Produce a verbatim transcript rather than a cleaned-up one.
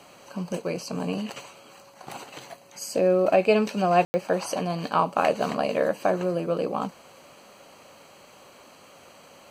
complete waste of money. So I get them from the library first, and then I'll buy them later if I really, really want.